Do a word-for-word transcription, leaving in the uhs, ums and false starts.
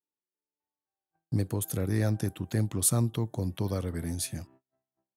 Me postraré ante tu templo santo con toda reverencia.